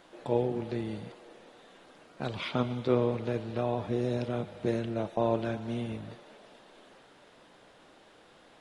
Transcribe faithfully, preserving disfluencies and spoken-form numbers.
قولی الحمد لله رب العالمین